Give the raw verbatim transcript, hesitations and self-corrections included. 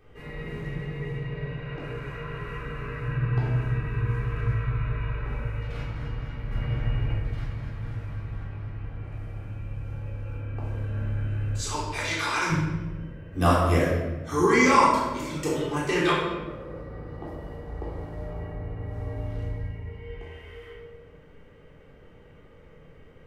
So, have you got him? Not yet. Hurry up if you don't want them to...